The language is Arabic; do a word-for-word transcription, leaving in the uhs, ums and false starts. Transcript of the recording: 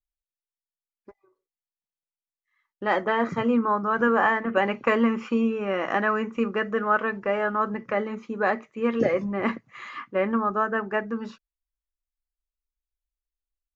لا، ده خلي الموضوع ده بقى نبقى نتكلم فيه انا وانتي بجد المرة الجاية، نقعد نتكلم فيه بقى كتير، لان لان الموضوع ده بجد مش